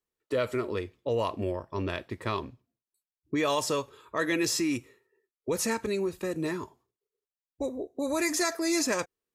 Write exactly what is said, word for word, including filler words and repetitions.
Definitely a lot more on that to come. We also are going to see what's happening with FedNow. Well, what exactly is happening?